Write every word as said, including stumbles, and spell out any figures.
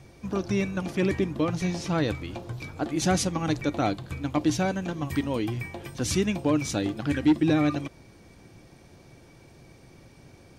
protein ng Philippine Bonsai Society at isa sa mga nagtatag ng kapisanan ng mga Pinoy sa sining bonsai na kinabibilangan ng